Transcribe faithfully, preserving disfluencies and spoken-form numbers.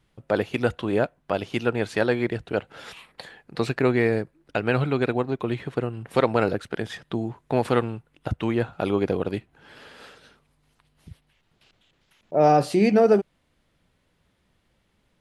para elegir la estudiar, para elegir la universidad a la que quería estudiar. Entonces creo que, al menos en lo que recuerdo del colegio, fueron, fueron buenas las experiencias. ¿Tú, cómo fueron las tuyas? Algo que te acordé. Ah, sí, no, también